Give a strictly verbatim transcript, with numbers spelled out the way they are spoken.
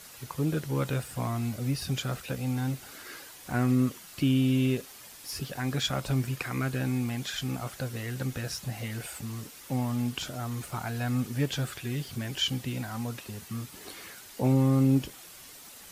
gegründet wurde von WissenschaftlerInnen, ähm, die sich angeschaut haben, wie kann man den Menschen auf der Welt am besten helfen und ähm, vor allem wirtschaftlich Menschen, die in Armut leben. Und